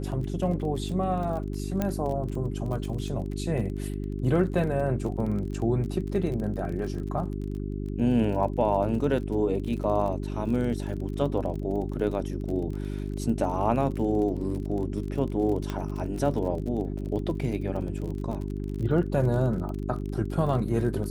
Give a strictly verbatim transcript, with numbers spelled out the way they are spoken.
잠투정도 심하, 심해서 좀 정말 정신없지? 이럴 때는 조금 좋은 팁들이 있는데 알려줄까? 음, 아빠 안 그래도 애기가 잠을 잘 못 자더라고. 그래가지고 진짜 안아도 울고 눕혀도 잘 안 자더라고. 어떻게 해결하면 좋을까? 이럴 때는 딱 불편한, 예를 들어서